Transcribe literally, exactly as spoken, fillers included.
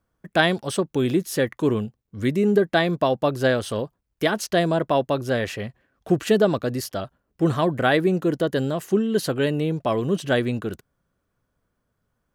Time असो पयलींच set करून, विदिन द टायम पावपाक जाय असो, त्याच टायमार पावपाक जाय अशें, खुबशेंदां म्हाका दिसता, पूण हांव ड्रायविंग करतां तेन्ना फुल्ल सगळे नेम पाळूनूच ड्रायविंग करतां.